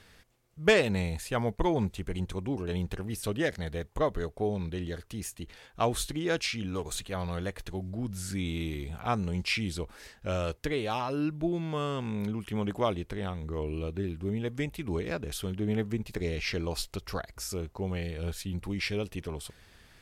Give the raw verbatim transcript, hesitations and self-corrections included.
Bene, siamo pronti per introdurre l'intervista odierna ed è proprio con degli artisti austriaci, loro si chiamano Electro Guzzi, hanno inciso uh, tre album, l'ultimo dei quali è Triangle del duemilaventidue e adesso nel duemilaventitré esce Lost Tracks, come uh, si intuisce dal titolo.